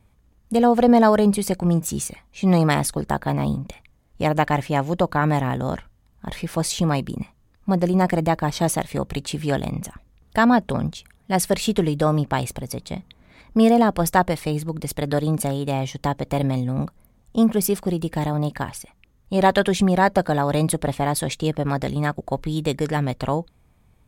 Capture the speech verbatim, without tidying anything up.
De la o vreme Laurențiu se cumințise și nu-i mai asculta ca înainte, iar dacă ar fi avut o cameră a lor, ar fi fost și mai bine. Mădălina credea că așa s-ar fi oprit și violența. Cam atunci, la sfârșitul lui două mii paisprezece, Mirela a postat pe Facebook despre dorința ei de a ajuta pe termen lung, inclusiv cu ridicarea unei case. Era totuși mirată că Laurențiu prefera să o știe pe Mădălina cu copiii de gât la metrou